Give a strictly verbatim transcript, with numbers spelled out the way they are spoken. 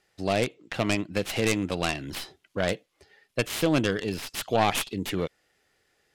light coming that's hitting the lens, right? That cylinder is squashed into a